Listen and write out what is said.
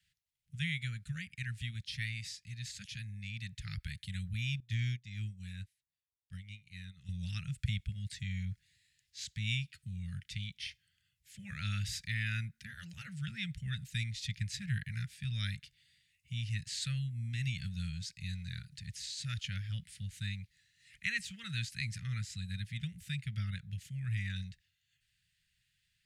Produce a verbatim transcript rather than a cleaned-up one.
There you go. A great interview with Chase. It is such a needed topic. You know, we do deal with bringing in a lot of people to speak or teach for us, and there are a lot of really important things to consider, and I feel like he hit so many of those in that. It's such a helpful thing, and it's one of those things, honestly, that if you don't think about it beforehand,